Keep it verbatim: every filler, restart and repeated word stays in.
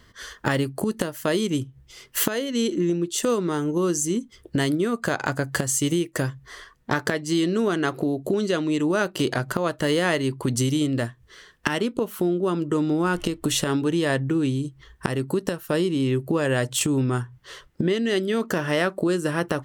Alikuta faili. Faili lilimchoma ngozi na nyoka akakasirika. Akajiinua na kuukunja mwili wake akawa tayari kujilinda. Alipofungua mdomo wake kushambulia adui, alikuta faili lilikuwa la chuma. Meno ya nyoka hayakuweza hata